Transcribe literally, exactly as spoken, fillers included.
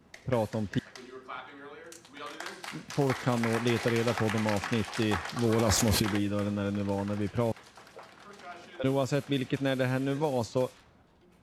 prata om t- folk kan nog leta reda på de avsnitt i våras måste ju bli då, eller när det nu var när vi pratade. Oavsett vilket när det här nu var så